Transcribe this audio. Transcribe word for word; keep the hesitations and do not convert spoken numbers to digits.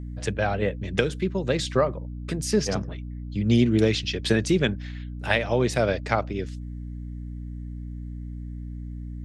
That's about it, man. Those people, they struggle consistently. Yeah. You need relationships. And it's even, I always have a copy of